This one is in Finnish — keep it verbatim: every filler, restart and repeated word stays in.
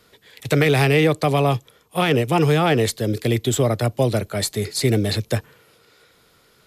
Että meillähän ei ole tavallaan aine, vanhoja aineistoja, mitkä liittyy suoraan tähän poltergeistiin siinä mielessä, että